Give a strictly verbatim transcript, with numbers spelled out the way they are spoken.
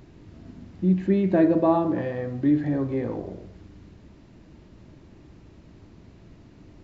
T Three Tigerbalm and Blephagel